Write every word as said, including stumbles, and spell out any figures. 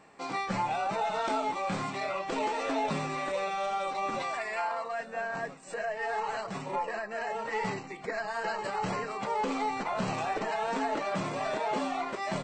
يا ولد سيع وكان اللي تقال